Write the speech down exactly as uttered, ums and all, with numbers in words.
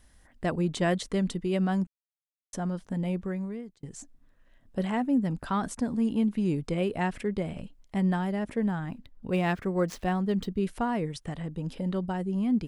that we judged them to be among some of the neighboring ridges. But having them constantly in view day after day, and night after night, we afterwards found them to be fires that had been kindled by the Indians.